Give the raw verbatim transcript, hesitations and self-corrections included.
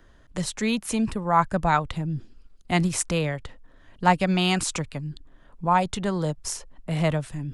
The street seemed to rock about him, and he stared, like a man stricken, white to the lips, ahead of him.